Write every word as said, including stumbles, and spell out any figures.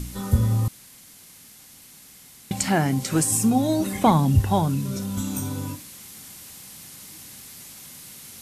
Return to a small farm pond.